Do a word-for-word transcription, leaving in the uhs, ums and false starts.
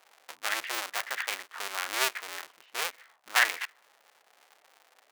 با اینکه مدتش خیلی طولانی طول نکشید، ولی